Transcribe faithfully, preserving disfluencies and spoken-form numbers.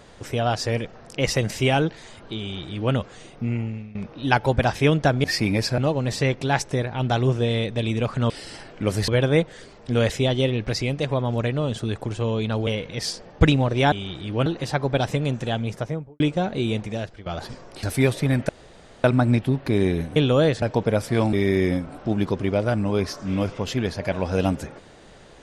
va a ser esencial y, y bueno, mmm, la cooperación también, sin esa, ¿no? Con ese clúster andaluz de, del hidrógeno los verde, lo decía ayer el presidente Juanma Moreno en su discurso inaugural, es primordial y, y bueno, esa cooperación entre administración pública y entidades privadas. ¿sí? Desafíos tienen tal magnitud que lo es. La cooperación eh, público-privada no es no es posible sacarlos adelante.